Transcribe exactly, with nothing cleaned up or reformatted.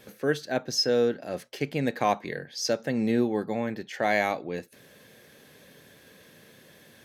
The first episode of Kicking the Copier, something new we're going to try out with